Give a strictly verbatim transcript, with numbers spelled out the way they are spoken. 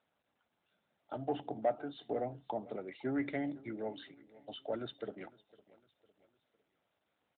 Ambos combates fueron contra The Hurricane y Rosey, los cuales perdió.